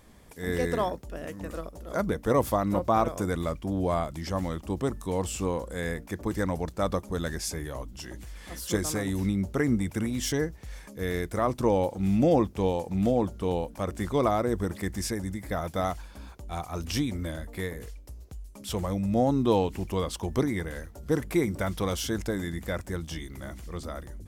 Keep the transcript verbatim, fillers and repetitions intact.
Anche eh, troppe, anche troppe, troppe. Vabbè, però fanno troppe parte troppe. della tua, diciamo, del tuo percorso eh, che poi ti hanno portato a quella che sei oggi. Cioè sei un'imprenditrice, eh, tra l'altro molto molto particolare, perché ti sei dedicata a, al gin, che insomma è un mondo tutto da scoprire. Perché intanto la scelta di dedicarti al gin, Rosario?